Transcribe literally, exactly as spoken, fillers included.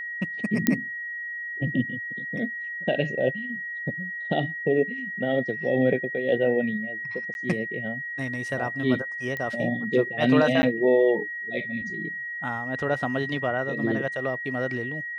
अरे सर, आप खुद नाम छपवाओ, मेरे को कोई ऐसा वो नहीं है, तो बस ये है कि हाँ नहीं नहीं सर, आपने आपकी मदद की है अ, काफी, जो मतलब मैं कहानी थोड़ा सा, है वो वाइट होनी चाहिए। हाँ मैं थोड़ा समझ नहीं पा रहा था, तो मैंने चलिए। कहा चलो आपकी मदद ले लूँ।